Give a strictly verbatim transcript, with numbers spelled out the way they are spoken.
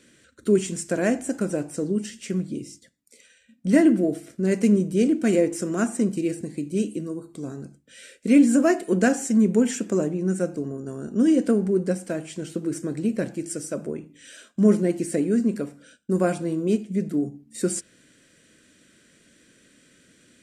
кто очень старается казаться лучше, чем есть. Для львов на этой неделе появится масса интересных идей и новых планов. Реализовать удастся не больше половины задуманного, но и этого будет достаточно, чтобы вы смогли гордиться собой. Можно найти союзников, но важно иметь в виду все